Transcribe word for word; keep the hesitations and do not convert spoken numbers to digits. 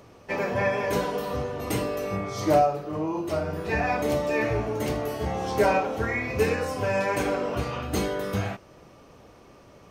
She's gotta go find Captain Duke. She's gotta free this man.